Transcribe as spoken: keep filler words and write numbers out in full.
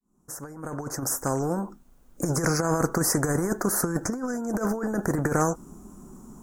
своим рабочим столом и, держа во рту сигарету, суетливо и недовольно перебирал